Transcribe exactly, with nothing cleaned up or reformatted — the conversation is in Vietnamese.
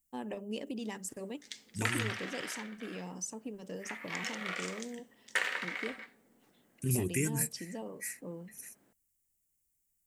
ờ, đồng nghĩa với đi làm sớm ấy. Sau Đúng khi rồi. mà tớ dậy xong thì ờ, sau khi mà tớ giặt quần áo xong thì tớ ngủ tiếp, Tôi kể cả ngủ đến tiếp uh, đấy. chín giờ. Ừ.